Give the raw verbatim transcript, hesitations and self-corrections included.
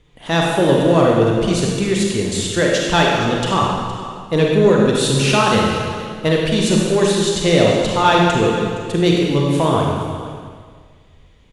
half full of water with a piece of deerskin stretched tight on the top, and a gourd with some shot in it, and a piece of horse's tail tied to it to make it look fine.